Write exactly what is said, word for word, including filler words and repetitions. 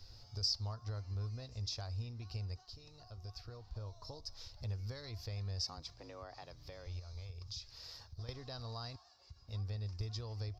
the smart drug movement, and Shaheen became the king of the thrill pill cult and a very famous entrepreneur at a very young age. Later down the line, invented digital vape